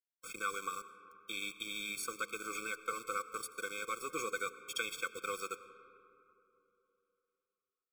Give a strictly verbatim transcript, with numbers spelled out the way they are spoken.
finały ma. I, i są takie drużyny jak Toronto Raptors, które miały bardzo dużo tego szczęścia po drodze do